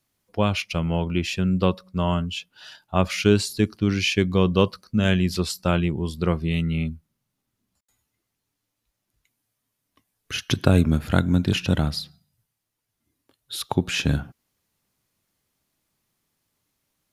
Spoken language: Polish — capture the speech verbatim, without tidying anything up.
płaszcza mogli się dotknąć, a wszyscy, którzy się go dotknęli, zostali uzdrowieni. Przeczytajmy fragment jeszcze raz. Skup się.